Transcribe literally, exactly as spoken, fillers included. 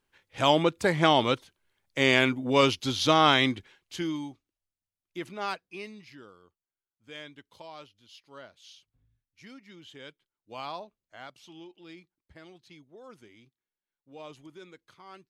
helmet to helmet, and was designed to, if not injure, then to cause distress. Juju's hit, while absolutely penalty-worthy, was within the context